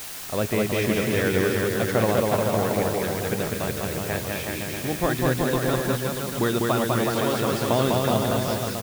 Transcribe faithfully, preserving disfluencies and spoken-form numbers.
I like the I like shoot up there. I've tried a lot of platform, but never find a catch. One part to where the final race was.